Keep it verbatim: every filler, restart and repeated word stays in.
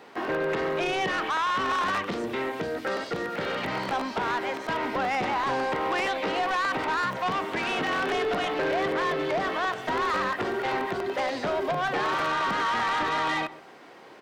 in our hearts. Somebody somewhere will hear our cries for freedom if we never, never stop. There's no more life.